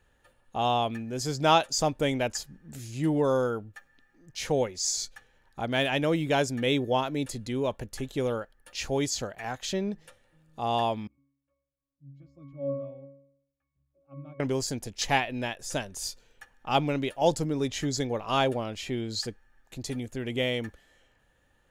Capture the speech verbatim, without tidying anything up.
Um, this is not something that's viewer choice. I mean, I know you guys may want me to do a particular choice or action. Um, just let you all know, I'm not going to be listening to chat in that sense. I'm going to be ultimately choosing what I want to choose to continue through the game.